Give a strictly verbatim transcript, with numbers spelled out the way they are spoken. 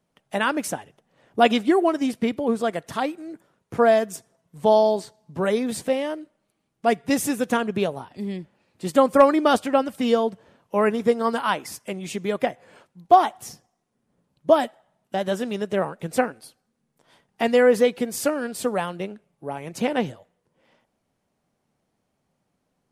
And I'm excited. Like, if you're one of these people who's like a Titan, Preds, Vols, Braves fan, like, this is the time to be alive. Mm-hmm. Just don't throw any mustard on the field or anything on the ice, and you should be okay. But, but that doesn't mean that there aren't concerns. And there is a concern surrounding Ryan Tannehill.